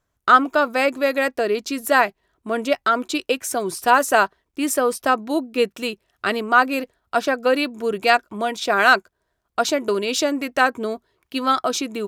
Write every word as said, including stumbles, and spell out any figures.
आमकां वेगवेगळ्या तरेची जाय म्हणजे आमची एक संस्था आसा ती संस्था बूक घेतली आनी मागीर अश्या गरीब भुरग्यांक म्हण शाळांक, अशें डोनेशन दितात न्हू किंवा अशीं दिव